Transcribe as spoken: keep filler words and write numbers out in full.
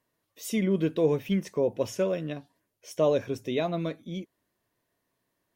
Всі люди того фінського поселення стали християнами і